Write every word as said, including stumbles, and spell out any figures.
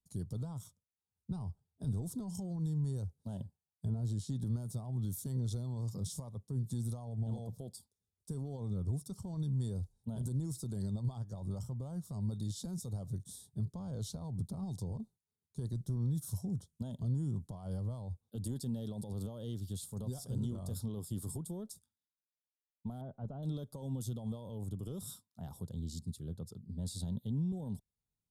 keer per dag. Nou, en dat hoeft nog gewoon niet meer. Nee. En als je ziet de mensen allemaal die vingers helemaal zwarte puntjes er allemaal helemaal op. Kapot. Tegenwoordig, dat hoeft het gewoon niet meer. Nee. En de nieuwste dingen, daar maak ik altijd wel gebruik van. Maar die sensor heb ik een paar jaar zelf betaald hoor. Kijk, het toen niet vergoed. Nee. Maar nu een paar jaar wel. Het duurt in Nederland altijd wel eventjes voordat ja, een nieuwe technologie vergoed wordt. Maar uiteindelijk komen ze dan wel over de brug. Nou ja, goed, en je ziet natuurlijk dat mensen zijn enorm